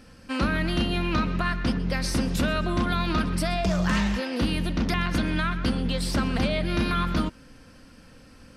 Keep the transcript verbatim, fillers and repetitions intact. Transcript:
Money in my pocket, got some trouble on my tail. I can hear the dials knocking, guess I'm heading off the